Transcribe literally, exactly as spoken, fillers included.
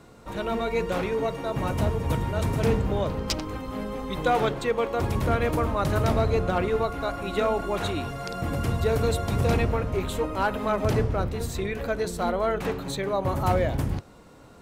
માથાના ભાગે ધારીઓ વાગતા માતાનું ઘટના સ્થળે જ મોત. પિતા વચ્ચે પડતા પિતાને પણ માથાના ભાગે ધારીઓ વાગતા ઈજાઓ પહોંચી. ઈજાગ્રસ્ત પિતાને પણ એકસો આઠ મારફતે પ્રાંતિજ સિવિલ ખાતે સારવાર અર્થે ખસેડવામાં આવ્યા.